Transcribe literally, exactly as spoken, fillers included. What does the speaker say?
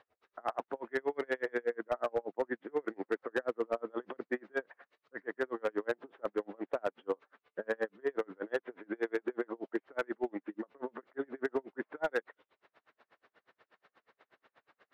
a poche ore da, o pochi giorni, in questo caso da, dalle partite, perché credo che la Juventus abbia un vantaggio. Eh, è vero, il Venezia si deve, deve conquistare i punti, ma proprio perché li deve conquistare